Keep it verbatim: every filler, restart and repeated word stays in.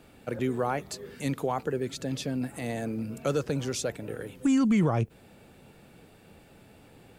To do right in cooperative extension, and other things are secondary. We'll be right